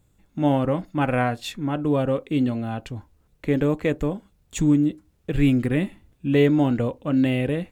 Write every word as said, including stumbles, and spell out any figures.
moro marach madwaro hinyo ng'ato, kendo oketho chuny ringre le mondo onere